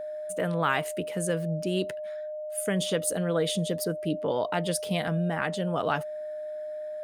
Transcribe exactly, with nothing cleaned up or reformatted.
in life because of deep friendships and relationships with people. I just can't imagine what life